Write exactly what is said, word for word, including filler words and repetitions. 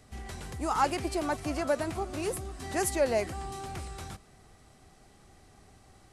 यूं आगे पीछे मत कीजिए बदन को प्लीज, जस्ट योर लेग।